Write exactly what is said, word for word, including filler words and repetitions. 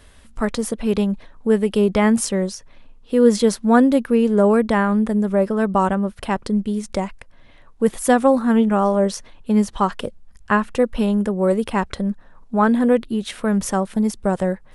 participating with the gay dancers. He was just one degree lower down than the regular bottom of Captain B's deck, with several hundred dollars in his pocket. After paying the worthy captain one hundred each for himself and his brother,